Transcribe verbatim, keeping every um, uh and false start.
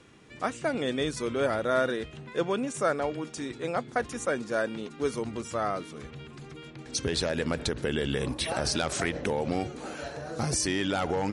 ahlangene izolo eHarare ebonisana ukuthi engaphathisa njani kwezombusazwe. Especially eMatebeleland asila freedom asila konke